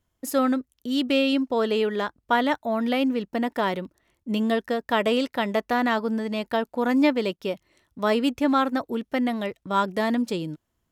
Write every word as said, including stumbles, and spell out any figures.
ആമസോണും ഈബേയും പോലെയുള്ള പല ഓൺലൈൻ വിൽപ്പനക്കാരും നിങ്ങൾക്ക് കടയിൽ കണ്ടെത്താനാകുന്നതിനേക്കാൾ കുറഞ്ഞ വിലയ്ക്ക് വൈവിധ്യമാർന്ന ഉൽപ്പന്നങ്ങൾ വാഗ്ദാനം ചെയ്യുന്നു.